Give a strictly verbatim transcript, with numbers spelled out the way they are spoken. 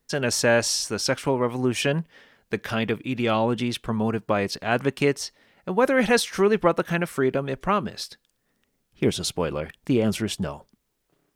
and assess the sexual revolution, the kind of ideologies promoted by its advocates, and whether it has truly brought the kind of freedom it promised. Here's a spoiler. The answer is no.